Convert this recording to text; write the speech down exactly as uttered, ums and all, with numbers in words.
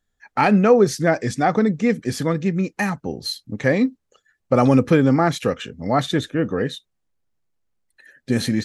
I know it's not, it's not going to give, it's going to give me apples, okay? But I want to put it in my structure. And watch this, good Grace. Density